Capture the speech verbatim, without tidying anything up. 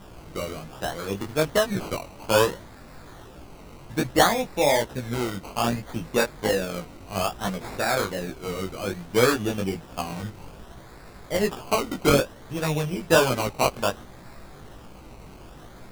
but I'm sorry because I've done this all. But the downfall to me trying to get there uh, on a Saturday is a very limited time. And it's hard to, you know, when you go, and I'll talk about